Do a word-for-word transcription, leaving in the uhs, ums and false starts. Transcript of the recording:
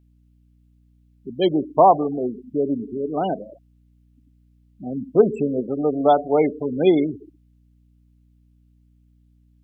The biggest problem is getting to Atlanta. And preaching is a little that way for me.